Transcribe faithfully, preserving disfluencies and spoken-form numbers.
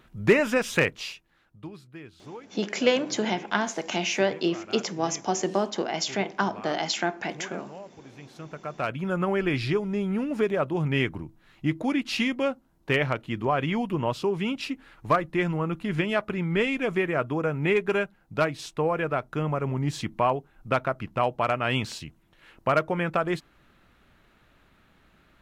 dezessete dos dezoito... He claimed to have asked the cashier if it was possible to extract out the extra petrol. Em Santa Catarina não elegeu nenhum vereador negro. E Curitiba, terra aqui do Arildo, nosso ouvinte, vai ter no ano que vem a primeira vereadora negra da história da Câmara Municipal da capital paranaense. Para comentar este